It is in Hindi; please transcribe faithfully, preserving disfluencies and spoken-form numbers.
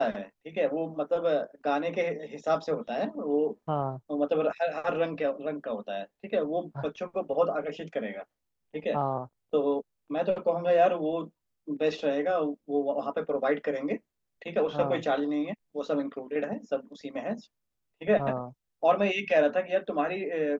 है, ठीक है, वो मतलब गाने के हिसाब से होता है वो, हाँ वो मतलब हर हर रंग के रंग का होता है, ठीक है, वो बच्चों को बहुत आकर्षित करेगा, ठीक है। हाँ तो मैं तो कहूँगा यार वो बेस्ट रहेगा, वो वहाँ पे प्रोवाइड करेंगे, ठीक है, उसका कोई हाँ चार्ज नहीं है, वो सब इंक्लूडेड है, सब उसी में है, ठीक है। हाँ और मैं ये कह रहा था कि यार तुम्हारी